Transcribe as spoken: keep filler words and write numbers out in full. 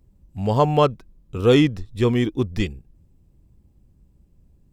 মোহাম্মদ রঈদ জমির উদ্দিন